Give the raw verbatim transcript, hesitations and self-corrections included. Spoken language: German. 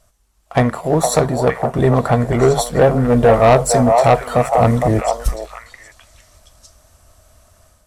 Ein Großteil dieser Probleme kann gelöst werden, wenn der Rat sie mit Tatkraft angeht.